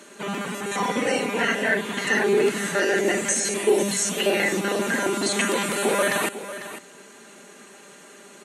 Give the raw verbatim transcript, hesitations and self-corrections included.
Only when our family for the next school scandal comes to a